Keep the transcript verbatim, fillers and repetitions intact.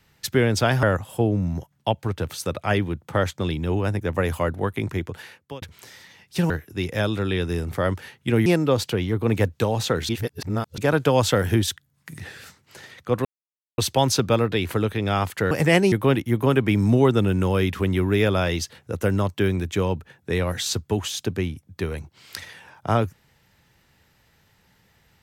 experience. I hire home operatives that I would personally know. I think they're very hard-working people. But, you know, the elderly or the infirm, you know, in the industry, you're going to get dossers. You get a dosser who's got responsibility for looking after. And any, you're going to, you're going to be more than annoyed when you realise that they're not doing the job they are supposed to be doing. Uh,